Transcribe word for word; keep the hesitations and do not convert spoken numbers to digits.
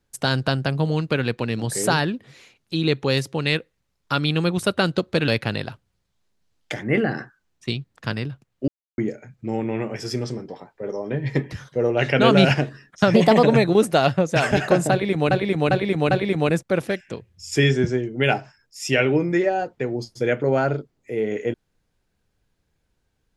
tan, tan, tan común, pero le ponemos Ok. sal y le puedes poner, a mí no me gusta tanto, pero lo de canela. Canela. Sí, canela. Uy, ya. No, no, no, eso sí no se me antoja, perdón, ¿eh? Pero la No, a mí, canela, a mí tampoco me gusta. O sea, a mí con sal y limón, sal y limón, sal y limón, sal y limón es perfecto. sí, sí, sí. Mira, si algún día te gustaría probar eh,